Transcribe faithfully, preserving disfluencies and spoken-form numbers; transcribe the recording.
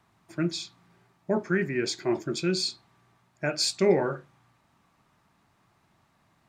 conference or previous conferences at store